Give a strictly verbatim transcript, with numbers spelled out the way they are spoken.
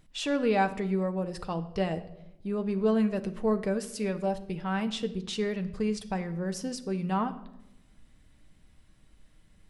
Surely after you are what is called dead, you will be willing that the poor ghosts you have left behind should be cheered and pleased by your verses, will you not?